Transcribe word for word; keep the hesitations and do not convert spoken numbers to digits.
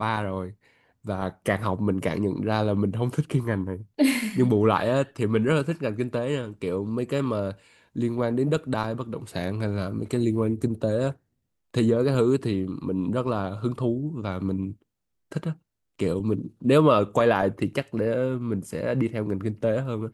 ba rồi, và càng học mình càng nhận ra là mình không thích cái ngành này. Nhưng bù lại á, thì mình rất là thích ngành kinh tế nha. Kiểu mấy cái mà liên quan đến đất đai, bất động sản, hay là mấy cái liên quan đến kinh tế á, thế giới cái thứ thì mình rất là hứng thú và mình thích á. Kiểu mình nếu mà quay lại thì chắc để mình sẽ đi theo ngành kinh tế hơn á.